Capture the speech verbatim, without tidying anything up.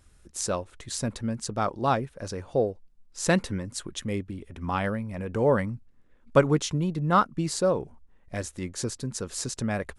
itself to sentiments about life as a whole, sentiments which may be admiring and adoring, but which need not be so, as the existence of systematic